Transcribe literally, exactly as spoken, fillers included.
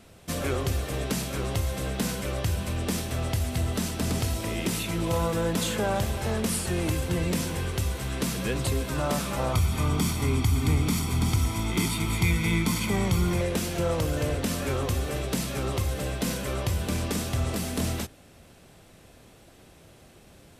If you wanna try and save me, then take my heart and hate me. If you feel you can let go, let go, let go, let go.